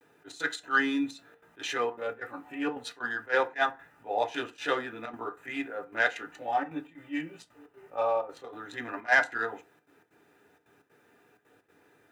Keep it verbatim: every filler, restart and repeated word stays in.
There's six screens to show uh, different fields for your bale count. We'll also show you the number of feet of master twine that you've used. Uh, so there's even a master. It'll